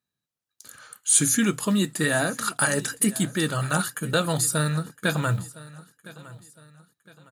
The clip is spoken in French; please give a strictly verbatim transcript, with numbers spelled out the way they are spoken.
Ce fut le premier théâtre à être équipé d'un arc d'avant-scène permanent.